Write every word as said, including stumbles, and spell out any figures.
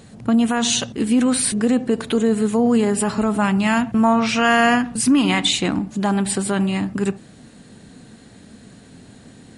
ponieważ wirus grypy, który wywołuje zachorowania, może zmieniać się w danym sezonie grypy.